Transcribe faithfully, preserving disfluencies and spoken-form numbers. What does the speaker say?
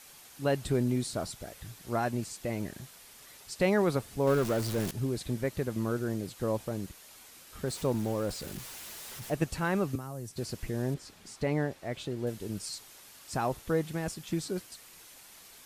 led to a new suspect, Rodney Stanger. Stanger was a Florida resident who was convicted of murdering his girlfriend, Crystal Morrison. At the time of Molly's disappearance, Stanger actually lived in Southbridge, Massachusetts.